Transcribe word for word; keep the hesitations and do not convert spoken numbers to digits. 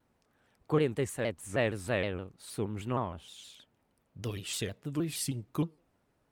quarenta e sete zero zero somos nós. dois sete dois cinco